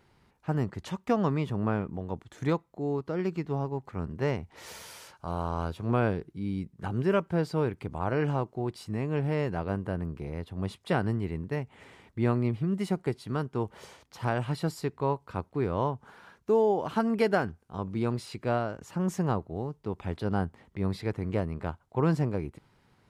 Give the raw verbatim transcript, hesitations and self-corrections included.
하는 그 첫 경험이 정말 뭔가 두렵고 떨리기도 하고 그런데 아, 정말 이 남들 앞에서 이렇게 말을 하고 진행을 해 나간다는 게 정말 쉽지 않은 일인데 미영님 힘드셨겠지만 또 잘 하셨을 것 같고요. 또 한 계단 어, 미영 씨가 상승하고 또 발전한 미영 씨가 된 게 아닌가 그런 생각이 듭니다.